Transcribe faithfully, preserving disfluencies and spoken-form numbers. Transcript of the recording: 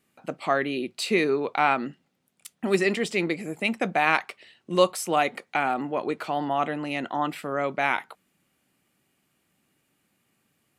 the party too. Um, it was interesting because I think the back looks like um, what we call modernly an en furrow back.